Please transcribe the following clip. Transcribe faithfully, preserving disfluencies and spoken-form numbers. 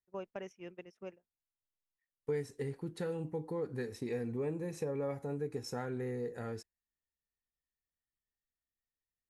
algo muy parecido en Venezuela. Pues he escuchado un poco de, sí, el duende se habla bastante que sale a veces